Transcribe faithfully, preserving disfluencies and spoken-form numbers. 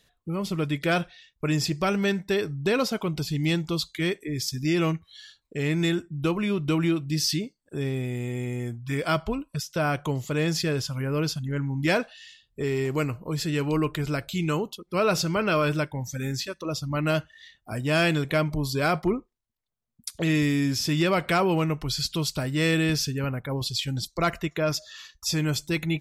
Hoy vamos a platicar principalmente de los acontecimientos que eh, se dieron en el W W D C eh, de Apple, esta conferencia de desarrolladores a nivel mundial. Eh, bueno, hoy se llevó lo que es la keynote. Toda la semana es la conferencia, toda la semana allá en el campus de Apple. Eh, se lleva a cabo, bueno, pues estos talleres, se llevan a cabo sesiones prácticas, sesiones técnicas